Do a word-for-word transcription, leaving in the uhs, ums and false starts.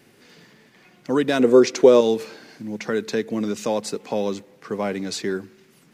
I'll read down to verse twelve, and we'll try to take one of the thoughts that Paul is providing us here.